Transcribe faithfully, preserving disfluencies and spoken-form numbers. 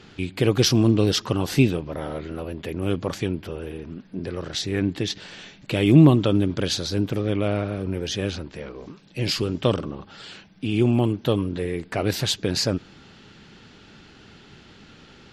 Y creo que es un mundo desconocido para el noventa y nueve por ciento de, de los residentes, que hay un montón de empresas dentro de la Universidad de Santiago, en su entorno, y un montón de cabezas pensantes